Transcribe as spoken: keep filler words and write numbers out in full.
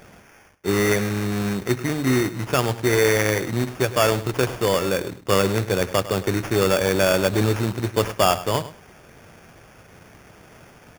E, e quindi diciamo che inizia a fare un processo, probabilmente l'hai fatto anche liceo, l'adenosine trifosfato,